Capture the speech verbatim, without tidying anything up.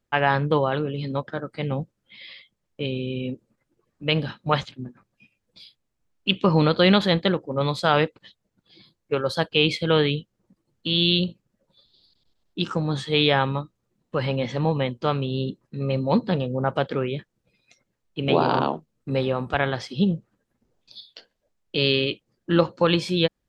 pagando o algo. Y le dije, no, claro que no. Eh, venga, muéstremelo. Y pues uno todo inocente, lo que uno no sabe, pues yo lo saqué y se lo di. Y, y ¿cómo se llama? Pues en ese momento a mí me montan en una patrulla y me llevan, Wow. me llevan para la Sijín. Eh, los policías